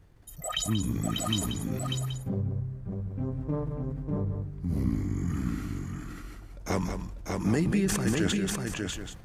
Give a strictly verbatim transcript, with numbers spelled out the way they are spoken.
Um, um, maybe if I just, if I just.